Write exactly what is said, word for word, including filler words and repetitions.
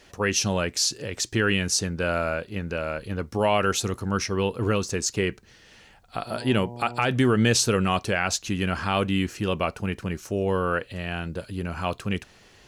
operational ex- experience in the in the in the broader sort of commercial real, real estate scape. Uh, you know, I, I'd be remiss sort of not to ask you, you know, how do you feel about twenty twenty-four and, you know, how twenty